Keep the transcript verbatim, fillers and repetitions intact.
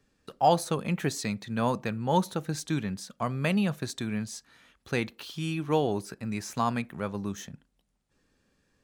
It's also interesting to note that most of his students, or many of his students, played key roles in the Islamic Revolution.